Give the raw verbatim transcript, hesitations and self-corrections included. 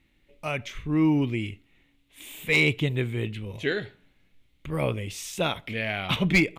a truly fake individual. Sure. Bro, they suck. Yeah. I'll be